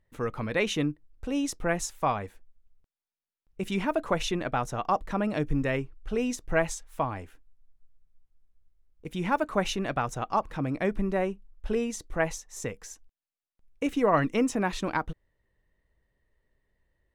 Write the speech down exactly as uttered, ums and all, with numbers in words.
For accommodation, please press five. If you have a question about our upcoming open day, please press five. If you have a question about our upcoming open day, please press six. If you are an international applicant,